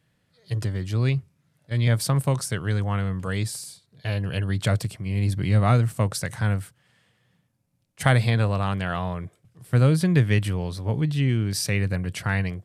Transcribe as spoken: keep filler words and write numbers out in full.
individually. And you have some folks that really want to embrace and, and reach out to communities, but you have other folks that kind of try to handle it on their own. For those individuals, what would you say to them to try and